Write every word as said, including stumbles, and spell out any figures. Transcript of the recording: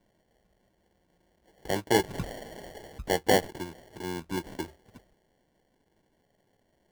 Контакт. Попавший в духе.